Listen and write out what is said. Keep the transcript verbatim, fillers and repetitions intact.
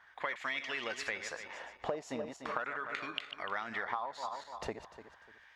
Quite frankly, let's face it, placing predator poop around your house to